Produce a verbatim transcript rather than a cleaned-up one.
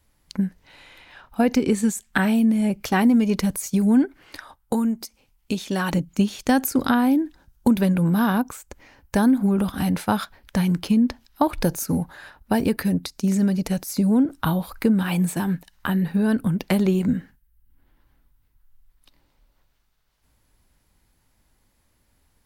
Heute ist es eine kleine Meditation und ich lade dich dazu ein und wenn du magst, dann hol doch einfach dein Kind auch dazu, weil ihr könnt diese Meditation auch gemeinsam anhören und erleben.